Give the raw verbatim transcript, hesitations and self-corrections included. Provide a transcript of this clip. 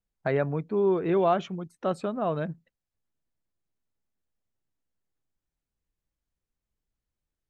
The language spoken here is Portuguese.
Aí é muito, eu acho muito estacional, né?